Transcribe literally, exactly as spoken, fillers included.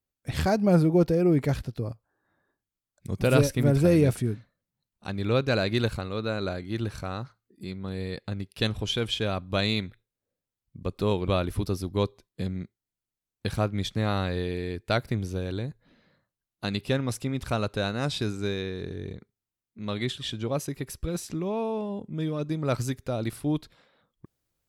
אחד מהזוגות האלו ייקח את התואר. נוטה להסכים איתך. ועל זה יהיה הפיוד. אני לא יודע להגיד לך, אני לא יודע להגיד לך, אם אני כן חושב שהבאים בתור באליפות הזוגות הם אחד משני הטקטים זה אלה. אני כן מסכים איתך על הטענה שזה מרגיש לי שג'ורסיק אקספרס לא מיועדים להחזיק את האליפות.